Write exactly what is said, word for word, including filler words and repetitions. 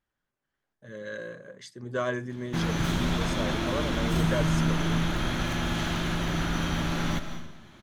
Ee, işte müdahale edilmeye çalışıyor vesaire falan ama yetersiz kalıyor.